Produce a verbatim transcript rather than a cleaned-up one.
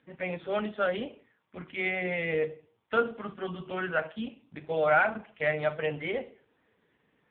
Você pensou nisso aí? Porque tanto para os produtores aqui de Colorado que querem aprender,